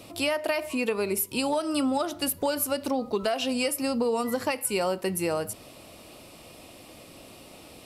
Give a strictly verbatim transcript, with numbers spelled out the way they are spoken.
атрофировались, и он не может использовать руку, даже если бы он захотел это делать.